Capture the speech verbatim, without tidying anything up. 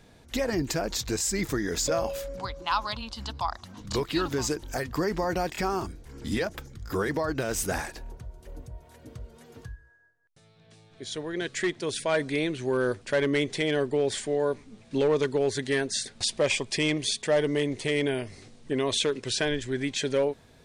Get in touch to see for yourself. We're now ready to depart. Book your visit at graybar dot com. Yep, Graybar does that. So we're going to treat those five games where try to maintain our goals for, lower the goals against. Special teams, try to maintain a, you know, a certain percentage with each of those.